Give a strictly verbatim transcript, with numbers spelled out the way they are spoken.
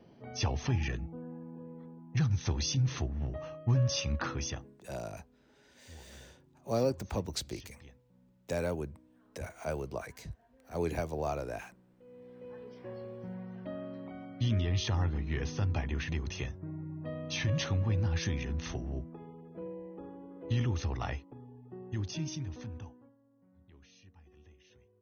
缴费人，让走心服务温情可想。Uh, well, I like the public speaking. That I would, that I would like. I would have a lot of that. 一年十二个月，三百六十六天，全程为纳税人服务。一路走来，有艰辛的奋斗。